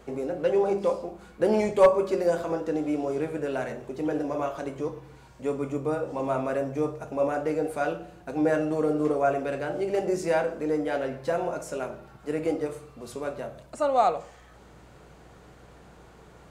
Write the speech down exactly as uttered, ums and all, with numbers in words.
bi nag dañu may topp dañu ñuy topp ci li nga xamante ni bii mooy revue de l'arène ku ci mel ni Mama Khady Diop Diop Juba Mama Marème Diop ak Mama Degen Fall ak mère Ndoura Ndoura Wali Mbergane ñu ngi leen di ziar di leen ñaanal jàmm ak salaam jërë ngeen jëf ba suba ak jàmm. Assane Waalo